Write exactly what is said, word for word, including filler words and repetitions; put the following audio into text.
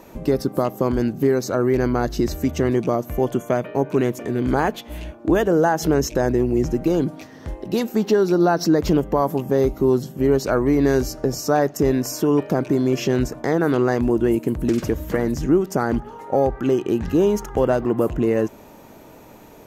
get to perform in various arena matches featuring about four to five opponents in a match, where the last man standing wins the game. The game features a large selection of powerful vehicles, various arenas, exciting solo campaign missions, and an online mode where you can play with your friends real time or play against other global players.